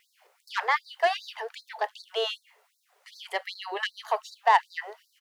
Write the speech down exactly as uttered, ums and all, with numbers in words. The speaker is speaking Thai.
ก่อนหน้านี้ก็ยังเห็นทั้งที่ปกติดี ไม่อยากจะไปรู้เลยที่เขาคิดแบบนั้น